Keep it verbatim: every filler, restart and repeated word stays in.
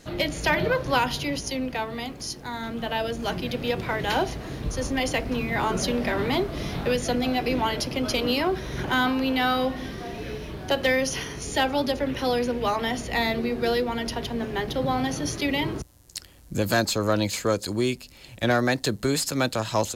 It started with last year's student government um, that I was lucky to be a part of. So this is my second year on student government. It was something that we wanted to continue. Um, we know that there's several different pillars of wellness, and we really want to touch on the mental wellness of students. The events are running throughout the week and are meant to boost the mental health